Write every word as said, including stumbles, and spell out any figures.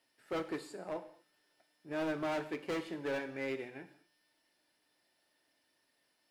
focus cell, another modification that I made in it.